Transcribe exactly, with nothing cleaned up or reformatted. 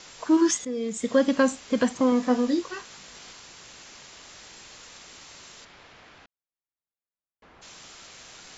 coup, c'est c'est quoi tes, pas tes passe-temps favoris, quoi?